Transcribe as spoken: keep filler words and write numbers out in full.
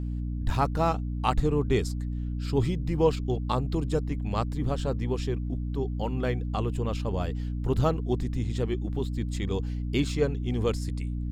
ঢাকা, আঠারো ডেস্ক, শহীদ দিবস ও আন্তর্জাতিক মাতৃভাষা দিবসের উক্ত অনলাইন আলোচনা সভায় প্রধান অতিথি হিসেবে উপস্থিত ছিল এশিয়ান ইউনিভার্সিটি